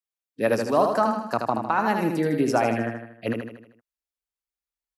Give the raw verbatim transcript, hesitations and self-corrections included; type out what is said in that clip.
Let us welcome Kapampangan interior designer and